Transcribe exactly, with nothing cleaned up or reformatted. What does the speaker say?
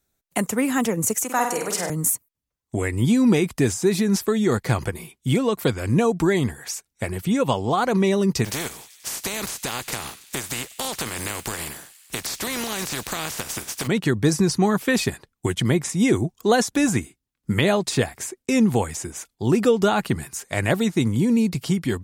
and three sixty-five day returns. When you make decisions for your company, you look for the no-brainers. And if you have a lot of mailing to do, Stamps dot com is the ultimate no-brainer. It streamlines your processes to make your business more efficient, which makes you less busy. Mail checks, invoices, legal documents, and everything you need to keep your